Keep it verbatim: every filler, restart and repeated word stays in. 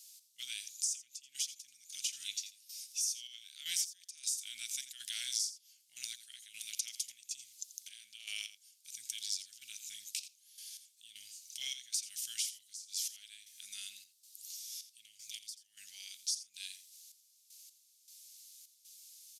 were they seventeen or something in the country, right? eighteen. So, I mean, it's a great test, and I think our guys want another crack at another top twenty team, and uh, I think they deserve it. I think, you know, but like I said, our first focus is Friday, and then, you know, then we'll start worrying about Sunday.